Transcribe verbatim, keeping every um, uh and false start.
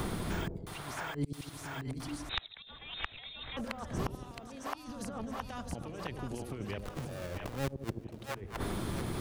On peut mettre un couvre-feu, mais après...